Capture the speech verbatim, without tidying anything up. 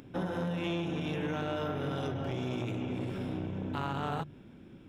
Rabbi,